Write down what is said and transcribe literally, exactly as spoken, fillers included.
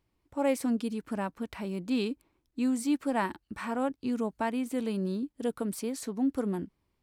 फरायसंगिरिफोरा फोथायो दि इउजिफोरा भारत इउर'पारि जोलैनि रोखोमसे सुबुंफोरमोन।